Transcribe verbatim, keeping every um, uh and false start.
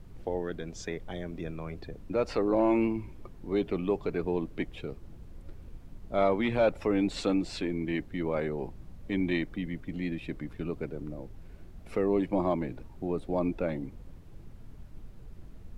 forward and say, I am the anointed? That's a wrong way to look at the whole picture. Uh, we had, for instance, in the P Y O, in the P V P leadership, if you look at them now, Feroz Mohammed, who was one time